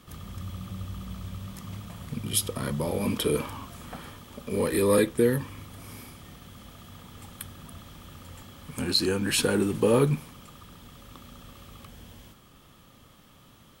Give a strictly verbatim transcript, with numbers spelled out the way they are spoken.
Just eyeball them to what you like there. There's the underside of the bug.